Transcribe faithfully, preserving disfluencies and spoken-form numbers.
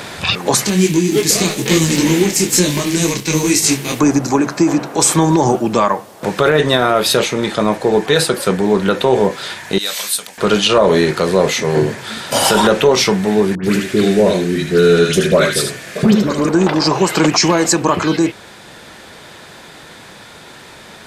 Останній бої у Пісках упевнені добровольці – це маневр терористів, аби відволікти від основного удару. Попередня вся шуміха навколо Пісок – це було для того, і я про це попереджав і казав, що це для того, щоб було відволікти увагу від Дебальцева. На передовій дуже гостро відчувається брак людей.